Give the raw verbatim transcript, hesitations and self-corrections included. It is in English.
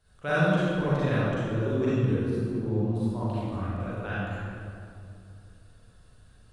Clement pointed out to her the windows of the rooms occupied by the bank.